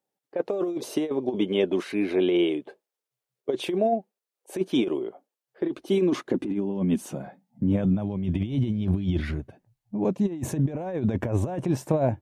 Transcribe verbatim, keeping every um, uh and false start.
которую все в глубине души жалеют. Почему? Цитирую. «Хребтинушка переломится, ни одного медведя не выдержит. Вот я и собираю доказательства,